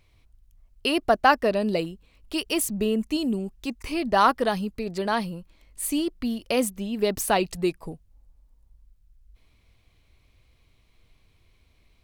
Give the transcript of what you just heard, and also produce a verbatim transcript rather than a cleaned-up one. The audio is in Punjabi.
ਇਹ ਪਤਾ ਕਰਨ ਲਈ ਕਿ ਇਸ ਬੇਨਤੀ ਨੂੰ ਕਿੱਥੇ ਡਾਕ ਰਾਹੀਂ ਭੇਜਣਾ ਹੈ, ਸੀ ਪੀ ਐੱਸ ਦੀ ਵੈੱਬਸਾਈਟ ਦੇਖੋ।